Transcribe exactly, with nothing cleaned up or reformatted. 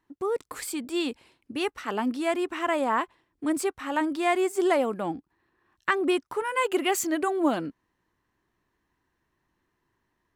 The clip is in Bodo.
जोबोद खुसिदि बे फालांगियारि भाराया मोनसे फालांगियारि जिल्लायाव दं। आं बेखौनो नागिरगासिनो दंमोन।